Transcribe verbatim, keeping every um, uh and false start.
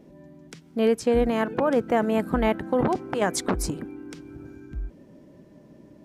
নেড়ে চেড়ে নেওয়ার পর এতে আমি এখন অ্যাড করব পেঁয়াজ কুচি।